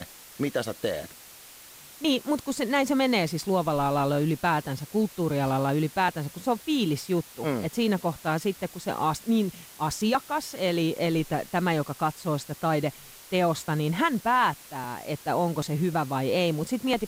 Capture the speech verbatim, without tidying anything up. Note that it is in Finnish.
Mitä sä teet? Niin, mutta kun se, näin se menee siis luovalla alalla ylipäätänsä, kulttuurialalla ylipäätänsä, kun se on fiilisjuttu. Mm. Että siinä kohtaa sitten, kun se as, niin asiakas, eli, eli t- tämä, joka katsoo sitä taideteosta, niin hän päättää, että onko se hyvä vai ei. Mutta sitten mieti